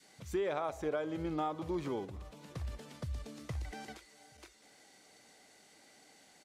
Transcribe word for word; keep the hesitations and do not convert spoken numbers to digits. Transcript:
Se errar, será eliminado do jogo.